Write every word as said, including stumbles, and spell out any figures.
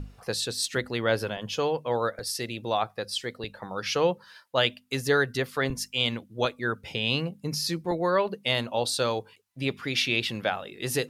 that's just strictly residential or a city block that's strictly commercial? Like, is there a difference in what you're paying in Super World and also the appreciation value? Is it